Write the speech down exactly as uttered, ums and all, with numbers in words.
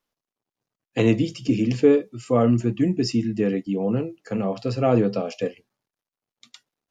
Eine wichtige Hilfe, vor allem für dünn besiedelte Regionen, kann auch das Radio darstellen.